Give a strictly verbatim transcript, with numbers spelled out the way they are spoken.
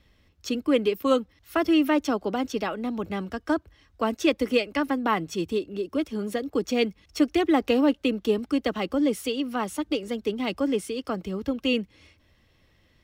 Chính quyền địa phương phát huy vai trò của Ban chỉ đạo năm một năm các cấp, quán triệt thực hiện các văn bản chỉ thị nghị quyết hướng dẫn của trên, trực tiếp là kế hoạch tìm kiếm quy tập hài cốt liệt sĩ và xác định danh tính hài cốt liệt sĩ còn thiếu thông tin.